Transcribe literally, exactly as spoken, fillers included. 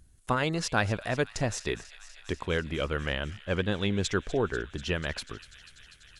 "Finest I have ever tested," declared the other man, evidently Mister Porter, the gem expert.